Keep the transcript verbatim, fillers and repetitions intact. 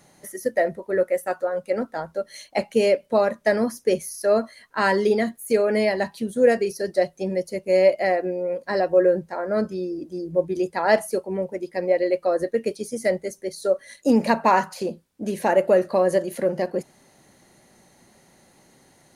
Allo stesso tempo quello che è stato anche notato è che portano spesso all'inazione, alla chiusura dei soggetti invece che ehm, alla volontà, no? di, di mobilitarsi o comunque di cambiare le cose, perché ci si sente spesso incapaci di fare qualcosa di fronte a questo.